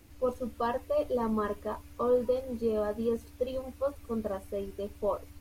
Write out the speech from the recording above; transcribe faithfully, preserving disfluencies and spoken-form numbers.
Por su parte, la marca Holden lleva diez triunfos contra seis de Ford.